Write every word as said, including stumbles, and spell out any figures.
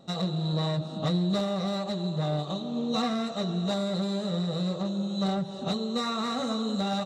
Allah Allah Allah Allah Allah Allah Allah Allah